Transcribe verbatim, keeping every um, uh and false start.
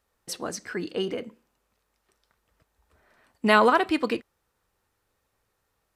was created. Now, a lot of people get